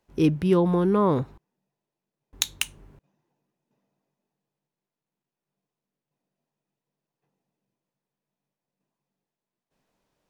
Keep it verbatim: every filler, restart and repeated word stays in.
Ẹ̀bi ọmọ náà.